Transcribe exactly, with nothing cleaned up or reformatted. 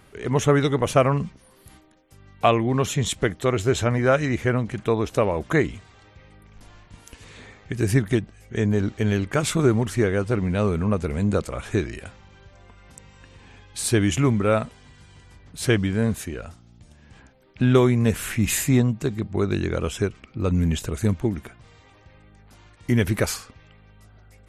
hemos sabido que pasaron algunos inspectores de sanidad y dijeron que todo estaba ok. Es decir, que en el, en el caso de Murcia, que ha terminado en una tremenda tragedia, se vislumbra, se evidencia lo ineficiente que puede llegar a ser la administración pública. Ineficaz.